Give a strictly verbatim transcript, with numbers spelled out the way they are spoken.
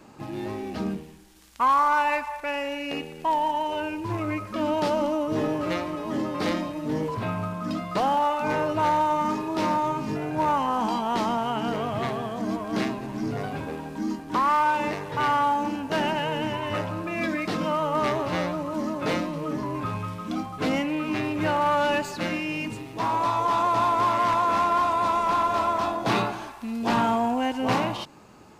I prayed for miracles for a long, long while. I found that miracle in your sweet smile. Now at last